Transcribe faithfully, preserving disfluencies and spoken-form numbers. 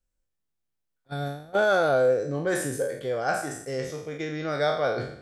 Ah, no, hombre, si sa- que va, si es- eso fue que vino acá para